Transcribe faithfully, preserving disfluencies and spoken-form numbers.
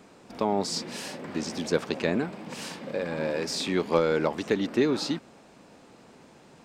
Des études africaines, euh, sur euh, leur vitalité aussi.